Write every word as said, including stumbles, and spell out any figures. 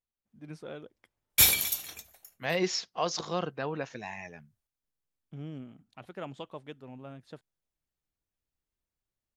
اديني سؤالك. ما اسم اصغر دولة في العالم؟ امم على فكره مثقف جدا والله، انا اكتشفت.